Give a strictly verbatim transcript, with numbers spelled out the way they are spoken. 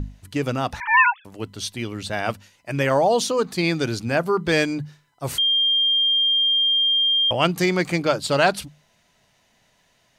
given up half of what the Steelers have, and they are also a team that has never been a one team that can go. So that's